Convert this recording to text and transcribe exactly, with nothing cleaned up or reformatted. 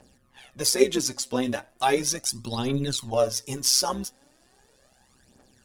The sages explained that Isaac's blindness was, in some